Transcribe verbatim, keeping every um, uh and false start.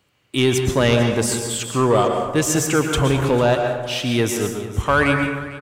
is playing this screw up. This sister of Toni Collette, she is a party